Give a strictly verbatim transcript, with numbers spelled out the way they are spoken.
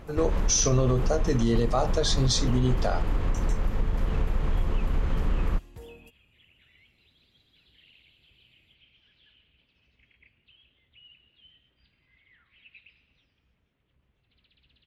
Sono dotate di elevata sensibilità.